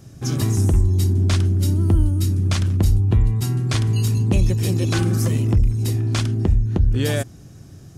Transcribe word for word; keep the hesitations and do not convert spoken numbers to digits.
Independent music. Yeah.